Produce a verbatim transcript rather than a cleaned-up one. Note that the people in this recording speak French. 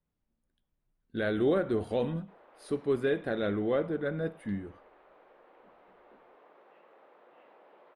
La loi de Rome s'opposait à la loi de la nature.